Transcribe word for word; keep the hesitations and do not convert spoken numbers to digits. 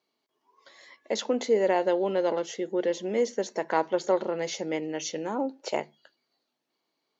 És considerada una de les figures més destacables del Renaixement nacional txec.